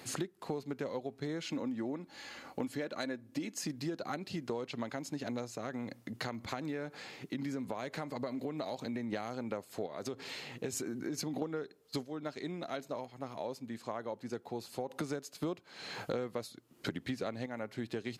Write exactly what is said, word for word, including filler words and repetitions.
Konfliktkurs mit der Europäischen Union und fährt eine dezidiert antideutsche, man kann es nicht anders sagen, Kampagne in diesem Wahlkampf, aber im Grunde auch in den Jahren davor. Also es ist im Grunde sowohl nach innen als auch nach außen die Frage, ob dieser Kurs fortgesetzt wird, was für die Peace-Anhänger natürlich der richtige